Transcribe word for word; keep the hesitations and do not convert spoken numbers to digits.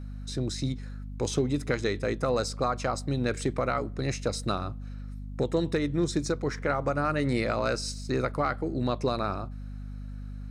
si musí posoudit každý. Tady ta lesklá část mi nepřipadá úplně šťastná. Po tom týdnu sice poškrábaná není, ale je taková jako umatlaná.